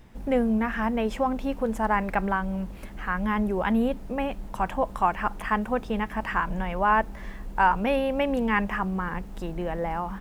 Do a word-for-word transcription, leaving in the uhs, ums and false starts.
หนึ่งนะคะในช่วงที่คุณสรัญกำลังหางานอยู่อันนี้ไม่ขอโทษขอทานโทษทีนะคะถามหน่อยว่าไม่ไม่มีงานทำมากี่เดือนแล้ว